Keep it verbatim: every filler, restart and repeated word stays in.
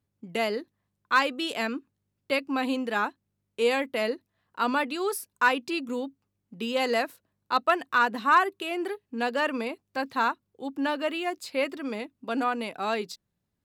Dell, I B M, tech Mahindra, Airtel, Amadeus I T group, D L F अपन आधार केन्द्र नगरमे तथा उपनगरीय क्षेत्रमे बनौने अछि।